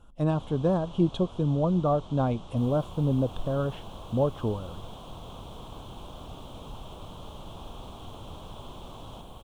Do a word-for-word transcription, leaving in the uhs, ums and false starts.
And after that he took them one dark night and left them in the parish mortuary.